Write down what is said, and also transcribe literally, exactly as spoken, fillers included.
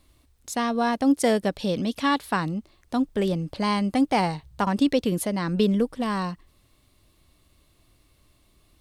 ทราบว่าต้องเจอกับเหตุไม่คาดฝันต้องเปลี่ยนแพลนตั้งแต่ตอนที่ไปถึงสนามบินลุกลา